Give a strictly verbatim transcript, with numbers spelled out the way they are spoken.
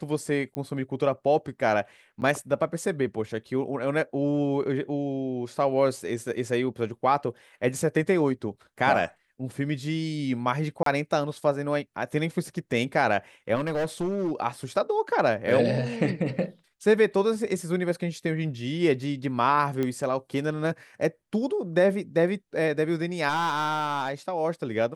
você consumir cultura pop, cara, mas dá pra perceber, poxa, que o, o, o, o Star Wars, esse, esse aí, o episódio quatro, é de setenta e oito. Cara, tá. Um filme de mais de quarenta anos fazendo a, tendo a influência que tem, cara, é um negócio assustador, cara. É, é. um... Você vê todos esses universos que a gente tem hoje em dia, de, de Marvel e sei lá o que, né, né, é tudo deve, deve, é, deve o D N A a Star Wars, tá ligado?